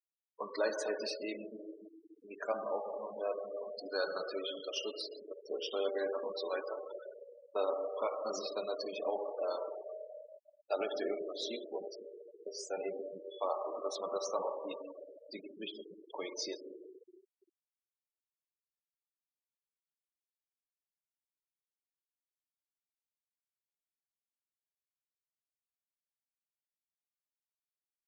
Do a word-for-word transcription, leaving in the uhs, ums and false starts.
und gleichzeitig eben Migranten aufgenommen werden und die werden natürlich unterstützt mit Steuergeldern und so weiter. Da fragt man sich dann natürlich auch, äh, da läuft ja irgendwas schief und das ist dann eben die Frage, dass man das dann auf die, die Geflüchteten projiziert.